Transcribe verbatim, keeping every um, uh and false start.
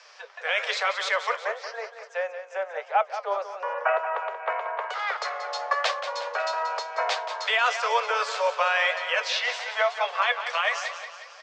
Denke ich, habe ich erfunden. Menschlich sind ziemlich abstoßend. Die erste Runde ist vorbei. Jetzt schießen wir vom Halbkreis.